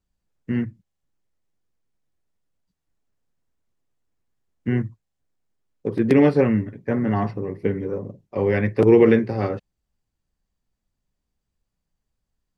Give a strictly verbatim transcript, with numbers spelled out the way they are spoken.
مم. مم. طب تديله مثلا كام من عشرة الفيلم ده، او يعني التجربة اللي انت